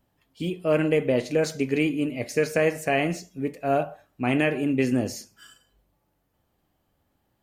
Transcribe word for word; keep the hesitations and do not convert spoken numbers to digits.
He earned a bachelor's degree in exercise science with a minor in business.